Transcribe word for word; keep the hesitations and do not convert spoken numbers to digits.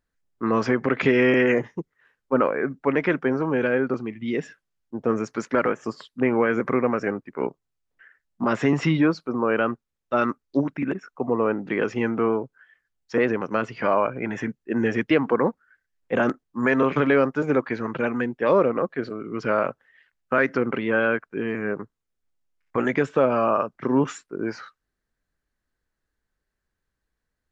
No sé por qué, bueno, eh, pone que el pensum era del dos mil diez, entonces pues claro, estos lenguajes de programación tipo más sencillos pues no eran tan útiles como lo vendría siendo C, C++ y Java en ese, en ese tiempo, ¿no? Eran menos relevantes de lo que son realmente ahora, ¿no? Que son, o sea, Python, React, eh, pone que hasta Rust, es